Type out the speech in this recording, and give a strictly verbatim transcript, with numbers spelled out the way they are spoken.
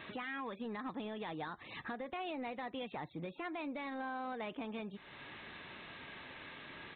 家，我是你的好朋友瑶瑶。好的，单元来到第二小时的下半段喽，来看看。